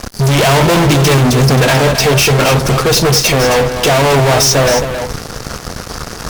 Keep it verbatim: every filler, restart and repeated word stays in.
The album begins with an adaptation of the Christmas carol, Gallo Wassail.